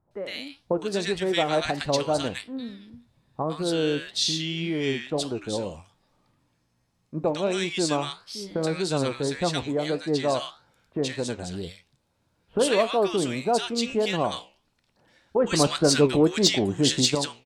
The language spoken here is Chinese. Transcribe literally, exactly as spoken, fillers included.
对，我之前去非凡还谈乔山呢，嗯，好像是七月中的时候，你懂那个意思吗？整个市场有谁像我一样在介绍健身的产业？所以我要告诉你，你知道今天哈，为什么整个国际股市其中